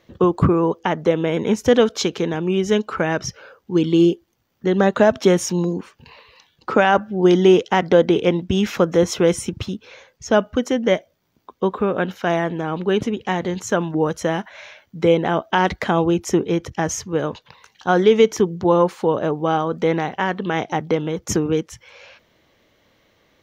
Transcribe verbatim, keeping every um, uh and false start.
okra at them, and instead of chicken I'm using crabs wele. Then my crab just move. Crab wele adode and beef for this recipe. So I'm putting the okra on fire now. I'm going to be adding some water, then I'll add kanwe to it as well. I'll leave it to boil for a while, then I add my ademe to it.